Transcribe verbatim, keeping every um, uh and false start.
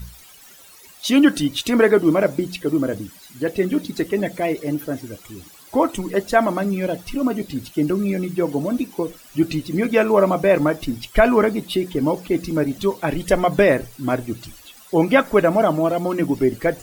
Chieng' jotich timrega dwe mar abich ka dwe mar abich. Jatend jotich e Kenya kae en Francis Atwoli. KOTU e chama mang'iyo ratiro ma jotich kendo ng'iyo ni jogo mondiko jotich miyogi alwora maber mar tich kaluwore gi chike ma oketi marito arita maber mar jotich. Onge akweda moro amora monego bed ka